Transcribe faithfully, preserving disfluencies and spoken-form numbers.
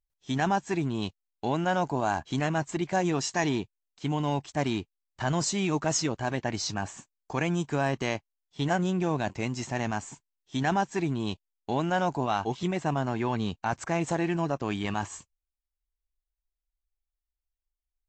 ひな祭りに、女の子はひな祭り会をしたり、着物を着たり、楽しいお菓子を食べたりします。これに加えて、ひな人形が展示されます。ひな祭りに、女の子はお姫様のように扱いされるのだと言えます。